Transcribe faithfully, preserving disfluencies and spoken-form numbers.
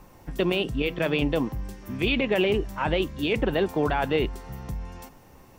மட்டுமே ஏற்ற வேண்டும். வீடுகளில் அதை ஏற்றுதல் கூடாது.